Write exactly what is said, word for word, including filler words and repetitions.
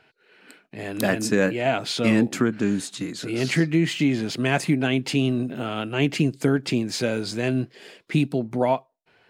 And that's and, it. Yeah. So introduce Jesus. Introduce Jesus. Matthew nineteen, uh, nineteen thirteen says, then people brought